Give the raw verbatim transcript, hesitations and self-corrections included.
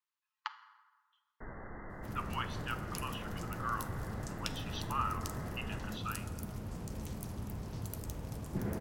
The boy stepped closer to the girl. When she smiled, he did the same.